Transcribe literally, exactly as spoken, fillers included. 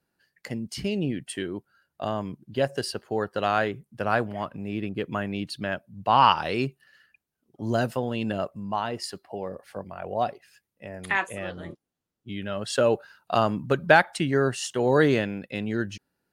continue to um, get the support that I that I want and need and get my needs met by leveling up my support for my wife. And absolutely. And, you know, so um, but back to your story and and your